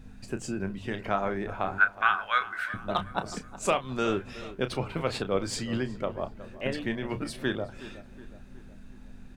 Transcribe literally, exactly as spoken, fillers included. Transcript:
der tid, da Michael Carøe har bare røv i filmen. Sammen med, jeg tror det var Charlotte Sieling, der var hans kvindelig modspiller.